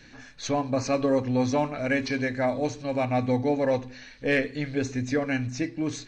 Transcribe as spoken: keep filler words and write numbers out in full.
Со амбасадорот Лозон рече дека основа на договорот е инвестиционен циклус